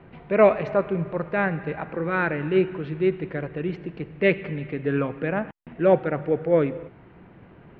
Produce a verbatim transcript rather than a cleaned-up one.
Però è stato importante approvare le cosiddette caratteristiche tecniche dell'opera. L'opera può poi